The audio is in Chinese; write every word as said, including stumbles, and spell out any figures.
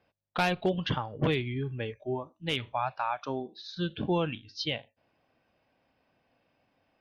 该工厂位于美国内华达州斯托里县。